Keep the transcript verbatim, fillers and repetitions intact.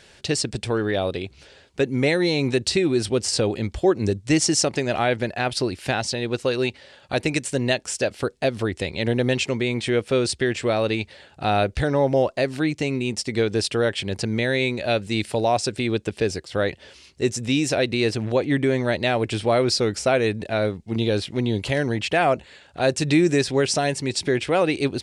anticipatory reality. But marrying the two is what's so important, that this is something that I've been absolutely fascinated with lately. I think it's the next step for everything. Interdimensional beings, U F Os, spirituality, uh, paranormal, everything needs to go this direction. It's a marrying of the philosophy with the physics, right? It's these ideas and what you're doing right now, which is why I was so excited uh, when you guys, when you and Karen reached out uh, to do this Where Science Meets Spirituality. It was